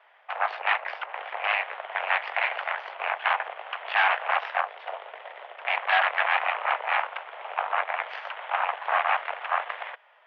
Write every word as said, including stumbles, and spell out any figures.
What's next? And the next thing was to challenge myself. Be better than I am right now. I'm working on